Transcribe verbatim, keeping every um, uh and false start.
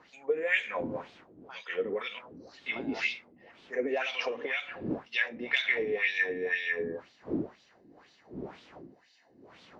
no, aunque yo recuerdo, no. Y, y sí, creo que ya la posología ya indica que, eh,